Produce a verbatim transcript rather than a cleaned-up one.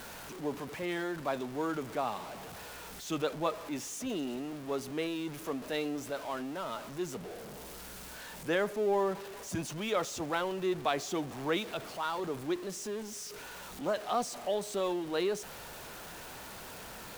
were prepared by the word of God, so that what is seen was made from things that are not visible. Therefore, since we are surrounded by so great a cloud of witnesses, let us also lay aside